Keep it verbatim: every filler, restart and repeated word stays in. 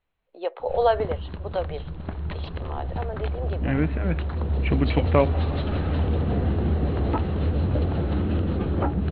yapı olabilir. Bu da bir ihtimaldir ama dediğim gibi. Evet evet. Şu bu çok daha